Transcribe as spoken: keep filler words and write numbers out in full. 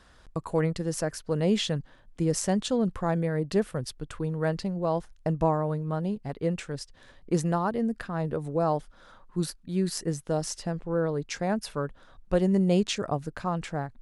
According to this explanation, the essential and primary difference between renting wealth and borrowing money at interest is not in the kind of wealth whose use is thus temporarily transferred, but in the nature of the contract.